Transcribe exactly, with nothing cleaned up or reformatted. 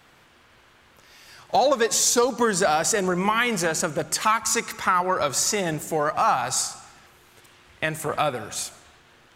All of it sobers us and reminds us of the toxic power of sin for us and for others.